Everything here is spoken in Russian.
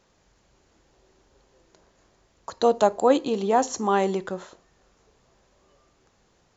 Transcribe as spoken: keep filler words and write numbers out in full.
кто такой илья смайликов